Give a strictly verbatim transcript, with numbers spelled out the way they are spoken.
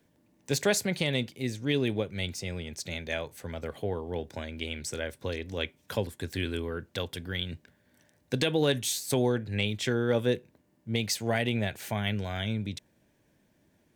The stress mechanic is really what makes Alien stand out from other horror role-playing games that I've played, like Call of Cthulhu or Delta Green. The double-edged sword nature of it makes riding that fine line between